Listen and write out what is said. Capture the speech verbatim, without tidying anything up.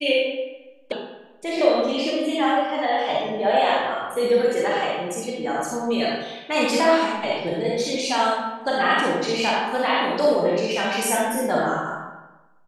就是我们平时不经常会看到海豚表演嘛，所以就会觉得海豚其实比较聪明。那你知道海豚的智商和哪种智商和哪种动物的智商是相近的吗？